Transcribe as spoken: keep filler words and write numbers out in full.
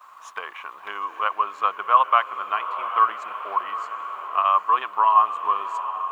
station, who that was uh, developed back in the nineteen thirties and forties. Uh, Brilliant Bronze was